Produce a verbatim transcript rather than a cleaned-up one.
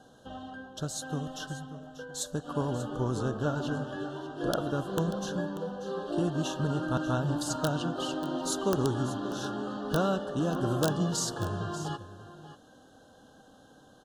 Častoće sve kole pozagaža, pravda v oči, kiedyś mnie panie wskażesz, skoro już tak jak walizka